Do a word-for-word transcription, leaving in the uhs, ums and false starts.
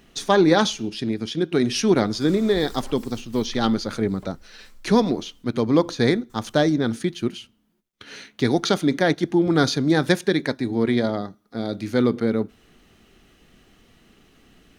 ασφάλειά σου συνήθως είναι το insurance, δεν είναι αυτό που θα σου δώσει άμεσα χρήματα. Κι όμως με το blockchain αυτά έγιναν features και εγώ ξαφνικά εκεί που ήμουνα σε μια δεύτερη κατηγορία uh, developer